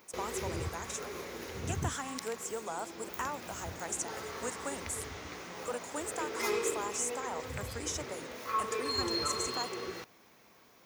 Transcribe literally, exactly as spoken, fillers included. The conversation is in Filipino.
responsible manufacturing. Get the high-end goods you'll love without the high price tag with Quince. Go to quince dot com slash style for free shipping and three hundred sixty-five